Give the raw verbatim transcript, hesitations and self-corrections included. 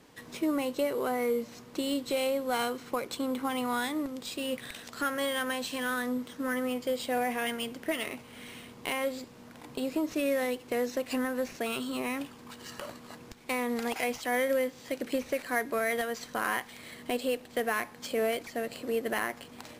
To make it was D J Love fourteen twenty-one. She commented on my channel and wanted me to show her how I made the printer. As you can see, like, there's like kind of a slant here, and like I started with like a piece of cardboard that was flat. I taped the back to it so it could be the back,